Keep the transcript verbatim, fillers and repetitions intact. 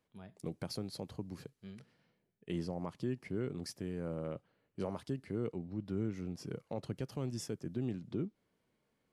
Ouais. Donc personne s'entre-bouffait. Mmh. Et ils ont remarqué que, donc c'était, euh, ils ont remarqué que au bout de, je ne sais, entre quatre-vingt-dix-sept et deux mille deux,